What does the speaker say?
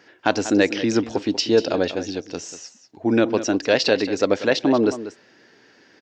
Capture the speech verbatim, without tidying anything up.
hat es in der Krise profitiert, aber ich weiß nicht, ob das hundert Prozent gerechtfertigt ist. Aber vielleicht nochmal um das